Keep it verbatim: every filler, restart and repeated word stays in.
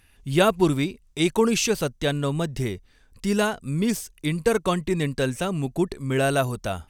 यापूर्वी एकोणीसशे सत्त्याण्णऊ मध्ये तिला मिस इंटरकॉन्टिनेंटलचा मुकुट मिळाला होता.